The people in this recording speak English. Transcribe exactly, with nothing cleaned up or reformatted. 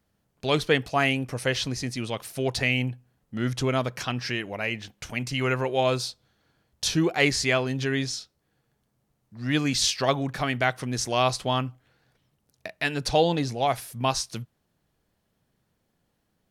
Bloke's been playing professionally since he was like fourteen. Moved to another country at what age? twenty, whatever it was. Two A C L injuries. Really struggled coming back from this last one. And the toll on his life must have...